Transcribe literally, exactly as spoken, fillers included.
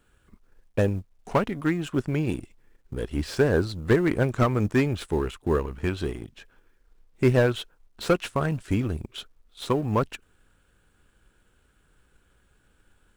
and quite agrees with me that he says very uncommon things for a squirrel of his age. He has such fine feelings, so much